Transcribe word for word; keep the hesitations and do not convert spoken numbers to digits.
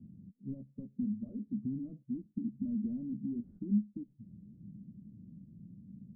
was das mit Wald zu tun hat, wüsste ich mal gerne Ihr schönstes